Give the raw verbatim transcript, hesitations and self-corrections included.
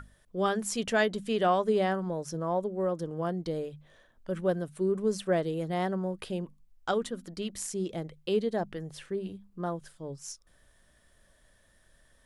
Once he tried to feed all the animals in all the world in one day, but when the food was ready, an animal came out of the deep sea and ate it up in three mouthfuls.